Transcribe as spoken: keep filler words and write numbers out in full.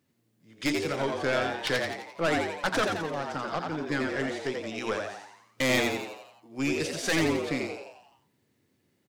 You get to the hotel, check it. Like, I tell people a lot of times, I've been to damn every state in the U S, and we, it's the same routine.